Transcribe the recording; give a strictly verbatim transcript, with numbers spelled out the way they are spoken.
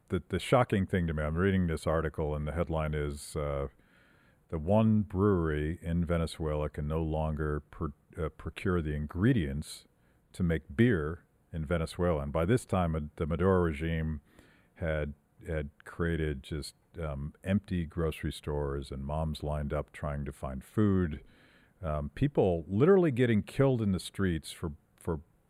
the, the shocking thing to me, I'm reading this article, and the headline is uh, the one brewery in Venezuela can no longer pr- uh, procure the ingredients to make beer in Venezuela. And by this time, uh, the Maduro regime had had created just um, empty grocery stores and moms lined up trying to find food. Um, people literally getting killed in the streets for, for